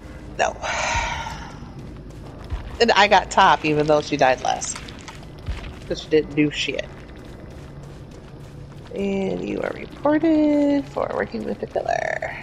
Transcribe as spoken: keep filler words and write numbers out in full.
No. And I got top even though she died last. Because she didn't do shit. And you are reported for working with the killer.